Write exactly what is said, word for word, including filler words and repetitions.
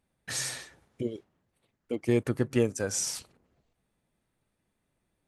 ¿Tú, tú qué, tú qué piensas?